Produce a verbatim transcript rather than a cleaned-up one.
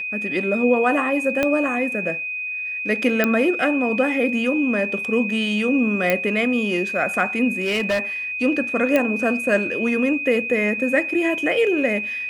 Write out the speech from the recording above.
هتبقي اللي هو ولا عايزة ده ولا عايزة ده. لكن لما يبقى الموضوع هادي، يوم تخرجي، يوم تنامي ساع- ساعتين زيادة، يوم تتفرجي على مسلسل، ويومين ت- ت- تذاكري، هتلاقي